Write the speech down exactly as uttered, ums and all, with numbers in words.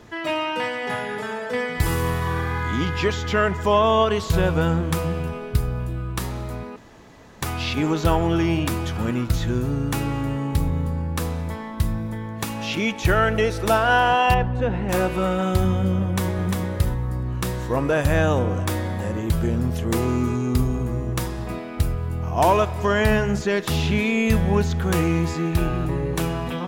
He just turned forty-seven. She was only twenty-two. She turned his life to heaven from the hell that he'd been through. All her friends said she was crazy.